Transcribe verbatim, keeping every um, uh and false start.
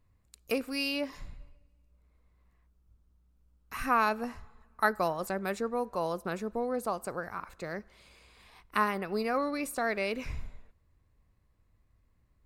if we have our goals, our measurable goals, measurable results that we're after, and we know where we started,